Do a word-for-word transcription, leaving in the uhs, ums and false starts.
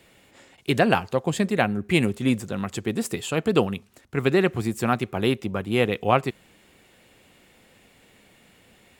e dall'altro consentiranno il pieno utilizzo del marciapiede stesso ai pedoni. Per vedere posizionati paletti, barriere o altri